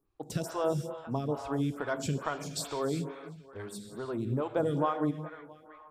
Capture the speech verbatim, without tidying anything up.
Tesla Model three production crunch story. There's really no better long read